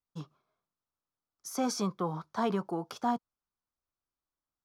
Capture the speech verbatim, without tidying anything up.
精神と体力を鍛え